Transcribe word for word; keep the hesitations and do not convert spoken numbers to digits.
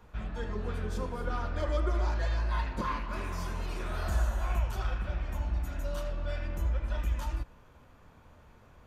Nigga went to trouble, I never do that nigga like that.